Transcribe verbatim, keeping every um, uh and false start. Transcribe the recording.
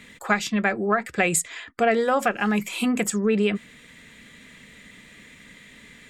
question about workplace, but I love it. And I think it's really